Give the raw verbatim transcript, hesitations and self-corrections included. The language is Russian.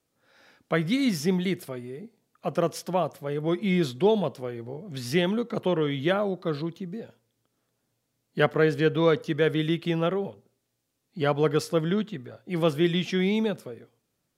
«Пойди из земли твоей, от родства твоего и из дома твоего, в землю, которую я укажу тебе. Я произведу от тебя великий народ. Я благословлю тебя и возвеличу имя твое.